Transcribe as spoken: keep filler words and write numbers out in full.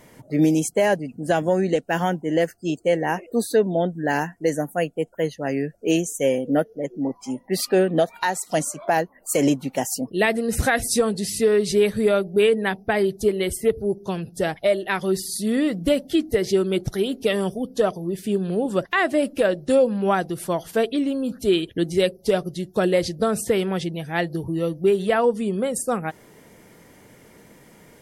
du ministère. Nous avons eu les parents d'élèves qui étaient là. Tout ce monde-là, les enfants étaient très joyeux et c'est notre leitmotiv puisque notre axe principal, c'est l'éducation. L'administration du C E G Riogbe n'a pas été laissée pour compte. Elle a reçu des kits géométriques, un routeur Wi-Fi Move avec deux mois de forfait illimité. Le directeur du collège d'enseignement général de Riogbe, Yaovi Mensara,